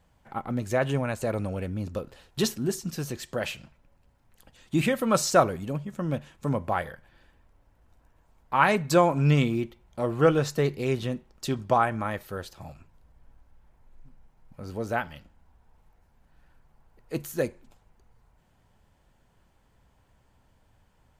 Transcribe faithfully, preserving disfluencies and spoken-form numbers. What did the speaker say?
I'm exaggerating when I say I don't know what it means, but just listen to this expression. You hear from a seller. You don't hear from a, from a buyer. I don't need a real estate agent to buy my first home. What does, what does that mean? It's like,